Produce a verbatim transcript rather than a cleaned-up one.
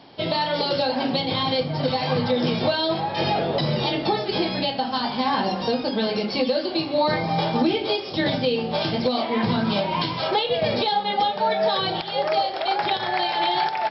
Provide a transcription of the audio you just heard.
The Batter logo has been added to the back of the jersey as well. And of course we can't forget the hot hats. Those look really good too. Those will be worn with this jersey as well for your home game. Ladies and gentlemen, one more time, E S N